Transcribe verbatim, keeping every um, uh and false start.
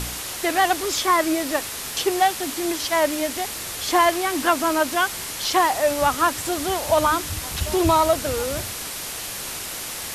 Deməli, bu şəriyyəcə, kimlərsə kimi şəriyyəcə, şəriyyən qazanacaq, haqsızı olan tutulmalıdır.